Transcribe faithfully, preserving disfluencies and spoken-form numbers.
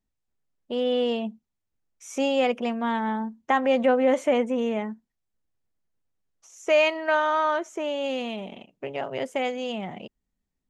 Y sí, el clima también llovió ese día. Sí, no, sí, llovió ese día.